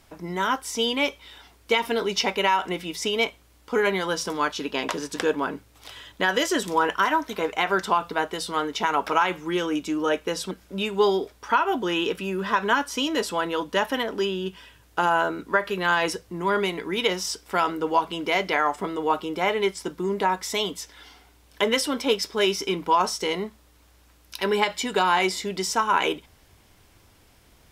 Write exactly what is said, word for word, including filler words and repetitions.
I've not seen it, definitely check it out. And if you've seen it, put it on your list and watch it again because it's a good one. Now this is one, I don't think I've ever talked about this one on the channel, but I really do like this one. You will probably, if you have not seen this one, you'll definitely um, recognize Norman Reedus from The Walking Dead, Daryl from The Walking Dead, and it's the Boondock Saints. And this one takes place in Boston, and we have two guys who decide